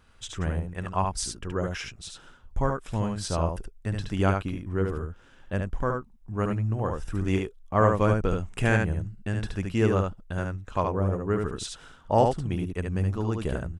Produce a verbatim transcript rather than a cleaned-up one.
strain in opposite directions, part flowing south into the Yaqui River and part running north through the Aravaipa Canyon into the Gila and Colorado rivers, all to meet and mingle again